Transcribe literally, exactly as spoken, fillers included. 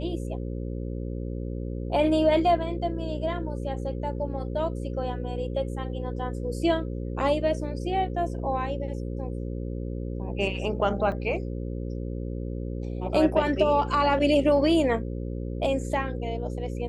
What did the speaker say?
beneficia. El nivel de veinte miligramos se acepta como tóxico y amerita exsanguinotransfusión. ¿A y B son ciertas o A y B son falsas? Eh, ¿En cuanto a qué? En cuanto a la bilirrubina en sangre de los trescientos